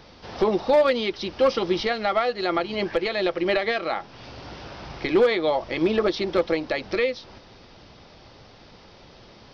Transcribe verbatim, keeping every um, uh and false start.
Fue un joven y exitoso oficial naval de la Marina Imperial en la Primera Guerra, que luego, en mil novecientos treinta y tres,